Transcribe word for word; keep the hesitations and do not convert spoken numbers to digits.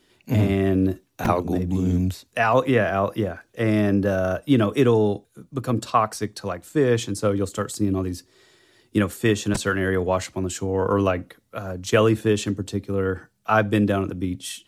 mm-hmm. and algal maybe, blooms. Al, yeah, al, yeah. And, uh, you know, it'll become toxic to like fish. And so you'll start seeing all these, you know, fish in a certain area wash up on the shore, or like uh, jellyfish in particular. I've been down at the beach